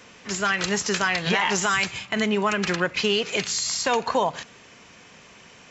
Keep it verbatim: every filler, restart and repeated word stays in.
design and this design and yes. that design, and then you want them to repeat. It's so cool.